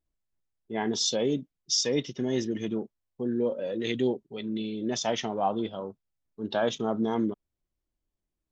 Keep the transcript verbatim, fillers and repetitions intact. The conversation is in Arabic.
يعني الصعيد الصعيد تتميز بالهدوء، كله الهدوء، وإن الناس عايشة مع بعضيها و... وأنت عايش مع ابن عمك.